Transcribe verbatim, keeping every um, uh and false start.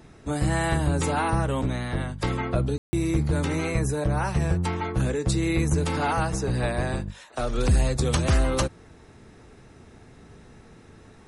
है हजारों में अब की कमी जरा है, हर चीज खास है अब है जो है।